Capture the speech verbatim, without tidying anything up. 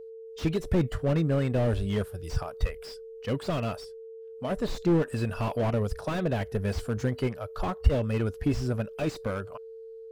She gets paid twenty million dollars a year for these hot takes. Joke's on us. Martha Stewart is in hot water with climate activists for drinking a cocktail made with pieces of an iceberg